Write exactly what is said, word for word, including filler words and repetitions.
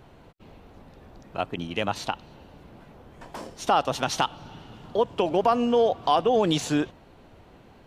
枠に入れました。スタートしました。おっとごばんのアドーニス、